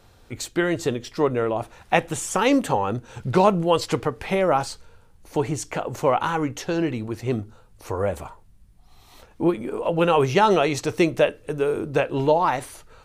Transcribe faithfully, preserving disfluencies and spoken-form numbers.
experience an extraordinary life. At the same time, God wants to prepare us for his for our eternity with him forever. When I was young, I used to think that the, that life